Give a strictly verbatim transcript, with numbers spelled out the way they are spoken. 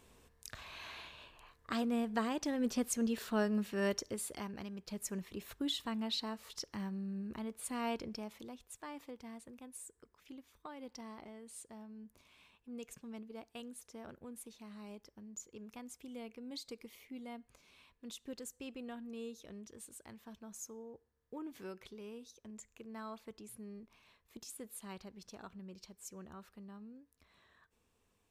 Eine weitere Meditation, die folgen wird, ist ähm, eine Meditation für die Frühschwangerschaft. Ähm, eine Zeit, in der vielleicht Zweifel da sind, ganz viele Freude da ist, ähm, im nächsten Moment wieder Ängste und Unsicherheit und eben ganz viele gemischte Gefühle. Man spürt das Baby noch nicht und es ist einfach noch so unwirklich. Und genau für diesen, für diese Zeit habe ich dir auch eine Meditation aufgenommen.